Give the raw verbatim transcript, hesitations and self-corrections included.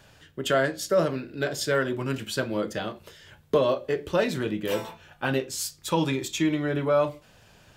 which I still haven't necessarily one hundred percent worked out, but it plays really good and it's holding its tuning really well.